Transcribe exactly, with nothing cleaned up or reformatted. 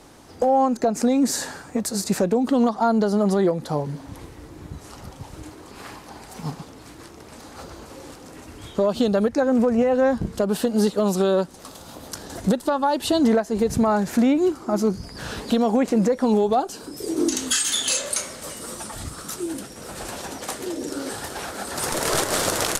Und ganz links, jetzt ist die Verdunklung noch an, da sind unsere Jungtauben. So, hier in der mittleren Voliere, da befinden sich unsere Witwerweibchen, die lasse ich jetzt mal fliegen. Also geh mal ruhig in Deckung, Robert.